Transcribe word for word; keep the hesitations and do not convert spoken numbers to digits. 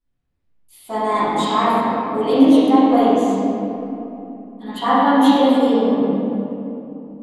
فانا مش عارفه، والانجليش بتاعي كويس. انا مش عارفه بقى المشكله فين.